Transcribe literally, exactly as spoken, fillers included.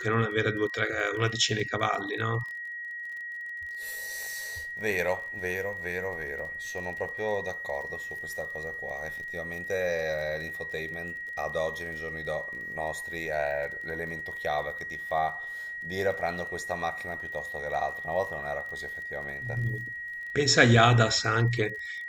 che non avere due o tre, una decina di cavalli, no? Vero, vero, vero, vero. Sono proprio d'accordo su questa cosa qua. Effettivamente eh, l'infotainment ad oggi, nei giorni do- nostri, è l'elemento chiave che ti fa dire prendo questa macchina piuttosto che l'altra. Una volta non era così effettivamente. Pensa agli A D A S anche,